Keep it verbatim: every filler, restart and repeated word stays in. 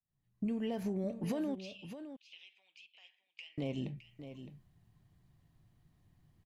Nous l'avouons volontiers, volontiers, répondit Paganel.